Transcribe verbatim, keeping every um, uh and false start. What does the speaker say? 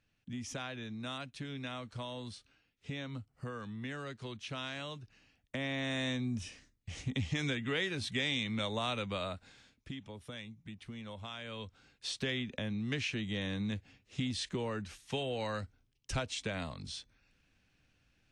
decided not to, now calls him her miracle child. And in the greatest game, a lot of uh, people think, between Ohio State and Michigan, he scored four touchdowns.